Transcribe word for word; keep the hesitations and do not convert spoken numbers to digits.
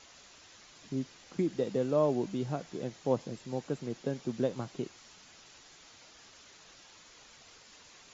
he quipped that the law would be hard to enforce and smokers may turn to black markets